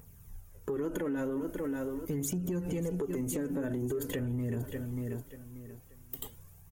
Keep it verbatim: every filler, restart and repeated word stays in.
Por otro lado, otro lado, el sitio tiene potencial para la industria minera.